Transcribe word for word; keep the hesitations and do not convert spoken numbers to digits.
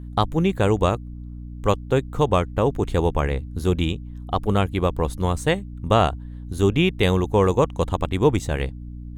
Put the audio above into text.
আপুনি কাৰোবাক প্ৰত্যক্ষ বাৰ্তাও পঠিয়াব পাৰে যদি আপোনাৰ কিবা প্ৰশ্ন আছে বা যদি তেওঁলোকৰ লগত কথা পাতিব বিচাৰে।